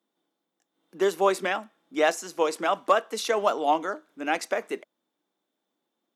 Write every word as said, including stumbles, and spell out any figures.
there's voicemail. Yes, there's voicemail, but the show went longer than I expected.